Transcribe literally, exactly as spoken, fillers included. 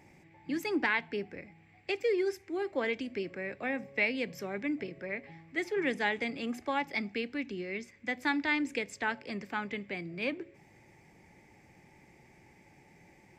Using bad paper. If you use poor quality paper or a very absorbent paper, this will result in ink spots and paper tears that sometimes get stuck in the fountain pen nib.